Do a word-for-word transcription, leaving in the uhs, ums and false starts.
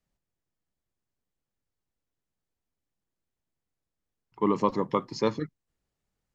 كل فترة بتقعد تسافر؟